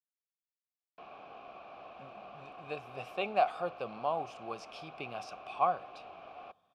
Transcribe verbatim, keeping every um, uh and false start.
The, the thing that hurt the most was keeping us apart.